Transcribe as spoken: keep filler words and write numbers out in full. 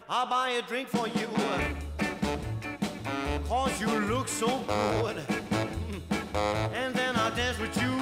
I'll buy a drink for you, cause you look so good, and then I'll dance with you.